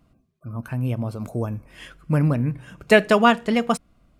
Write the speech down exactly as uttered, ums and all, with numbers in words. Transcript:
มันค่อนข้างเงียบพอสมควรเหมือนเหมือนจะจะว่าจะเรียกว่า